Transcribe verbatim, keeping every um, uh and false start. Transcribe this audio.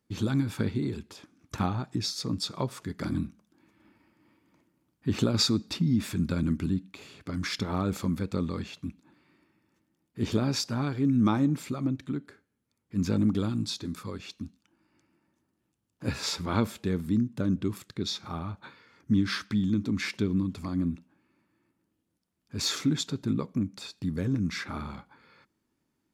Ich lange verhehlt, da ist's uns aufgegangen. Ich las so tief in deinem Blick beim Strahl vom Wetterleuchten. Ich las darin mein flammend Glück, in seinem Glanz dem Feuchten. Es warf der Wind dein duft'ges Haar mir spielend um Stirn und Wangen. Es flüsterte lockend die Wellenschar